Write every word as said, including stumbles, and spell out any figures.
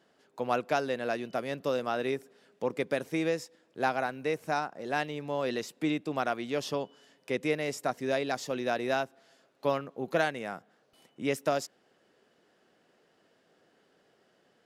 como alcalde en el Ayuntamiento de Madrid, porque percibes la grandeza, el ánimo, el espíritu maravilloso que tiene esta ciudad y la solidaridad con Ucrania. Y esto es